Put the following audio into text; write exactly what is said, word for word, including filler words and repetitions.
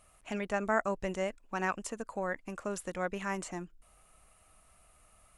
Henry Dunbar opened it, went out into the court, and closed the door behind him.